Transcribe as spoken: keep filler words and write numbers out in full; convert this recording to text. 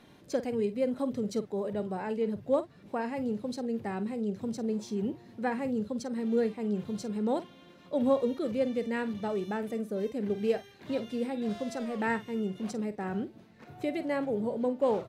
trở thành ủy viên không thường trực của Hội đồng Bảo an Liên Hợp Quốc khóa hai nghìn không trăm lẻ tám đến hai nghìn không trăm lẻ chín và hai nghìn không trăm hai mươi đến hai nghìn không trăm hai mươi mốt, ủng hộ ứng cử viên Việt Nam vào Ủy ban Ranh giới Thềm Lục Địa nhiệm kỳ hai nghìn không trăm hai mươi ba đến hai nghìn không trăm hai mươi tám. Phía Việt Nam ủng hộ Mông Cổ